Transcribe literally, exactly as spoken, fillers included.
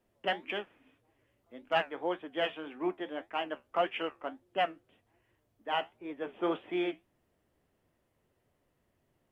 contemptuous. In fact, the whole suggestion is rooted in a kind of cultural contempt that is associated